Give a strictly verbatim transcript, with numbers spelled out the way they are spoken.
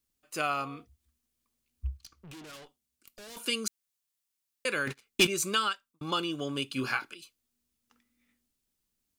um, you know, all things considered, it is not money will make you happy.